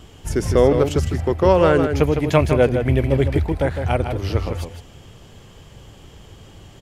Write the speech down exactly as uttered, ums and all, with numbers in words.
Są dla wszystkich pokoleń. Przewodniczący Rady Gminy w Nowych Piekutach Artur Rzechowski.